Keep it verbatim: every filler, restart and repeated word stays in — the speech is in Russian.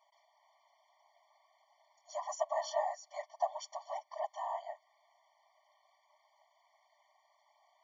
Я вас обожаю, Сбер, потому что вы крутая.